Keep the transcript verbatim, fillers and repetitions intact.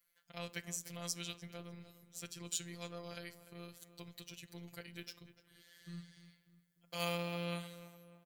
Ale pekne si to nazveš a tým pádom sa ti lepšie vyhľadáva aj v, v tomto, čo ti ponúka idečko. Hmm. A